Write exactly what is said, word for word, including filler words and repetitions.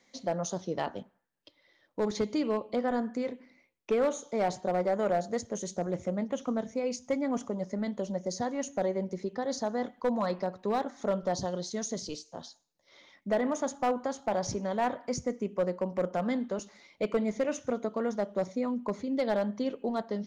da nosa cidade. O obxectivo é garantir que os e as traballadoras destes establecementos comerciais teñan os coñecementos necesarios para identificar e saber como hai que actuar fronte ás agresións sexistas. Daremos as pautas para sinalar este tipo de comportamentos e coñecer os protocolos de actuación co fin de garantir unha atención